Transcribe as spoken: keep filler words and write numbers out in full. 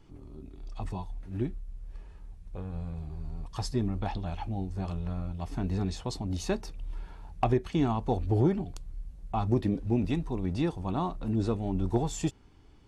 avoir lu Qasdim Rabah, Allah yarhamou, vers la, la fin des années soixante-dix-sept, avait pris un rapport brûlant à Boumediene pour lui dire, voilà, nous avons de grosses